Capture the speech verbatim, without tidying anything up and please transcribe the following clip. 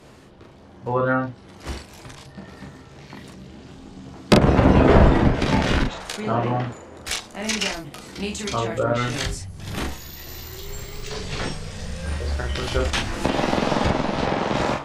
Boa down. Reloading. Enemy down. Need to recharge my shields. Let's